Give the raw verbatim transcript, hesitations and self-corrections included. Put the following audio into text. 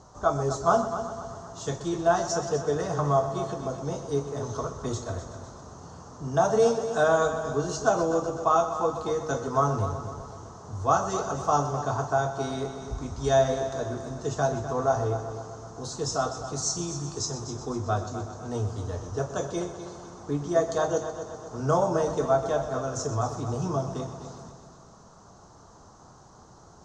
का मेज़बान शकील नाइक। सबसे पहले हम आपकी खिदमत में एक अहम खबर पेश करें। नाज़रीन, गुज़िश्ता रोज़ पाक फ़ौज के तर्जुमान ने वाज़ेह अल्फाज में कहा था कि पी टी आई का जो इंतशारी टोला है उसके साथ किसी भी किस्म की कोई बातचीत नहीं की जाएगी जब तक कि पी टी आई क़यादत नौ मई के वाक़यात के हवाले से माफ़ी नहीं मांगते।